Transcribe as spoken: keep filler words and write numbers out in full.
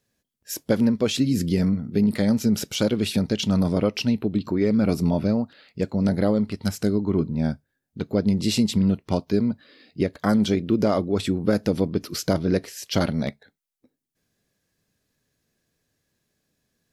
Z pewnym poślizgiem wynikającym z przerwy świąteczno-noworocznej publikujemy rozmowę, jaką nagrałem piętnastego grudnia, dokładnie dziesięć minut po tym, jak Andrzej Duda ogłosił weto wobec ustawy Lex Czarnek.